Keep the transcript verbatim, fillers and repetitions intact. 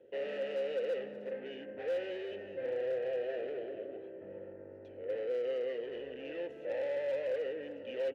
Only may know till you find your